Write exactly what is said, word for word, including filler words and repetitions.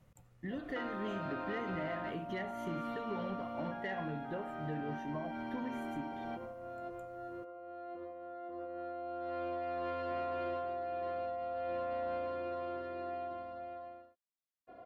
L'hôtellerie de plein air est classée seconde en termes d'offre de logements touristiques.